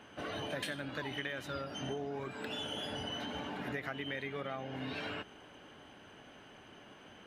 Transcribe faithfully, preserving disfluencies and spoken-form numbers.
त्याच्यानंतर इकडे असं बोट, इथे खाली मेरी गो राऊंड,